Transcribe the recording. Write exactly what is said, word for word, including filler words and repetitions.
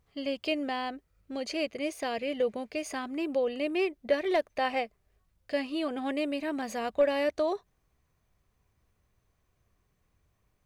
लेकिन मैम, मुझे इतने सारे लोगों के सामने बोलने में डर लगता है। कहीं उन्होंने मेरा मज़ाक उड़ाया तो?